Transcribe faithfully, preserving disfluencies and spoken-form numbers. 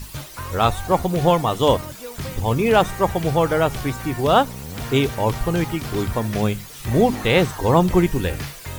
ৰাষ্ট্ৰসমূহৰ মাজত ধনী ৰাষ্ট্ৰসমূহৰ দ্বাৰা সৃষ্টি হোৱা এই অৰ্থনৈতিক বৈষম্যই মোৰ তেজ গৰম কৰি তোলে।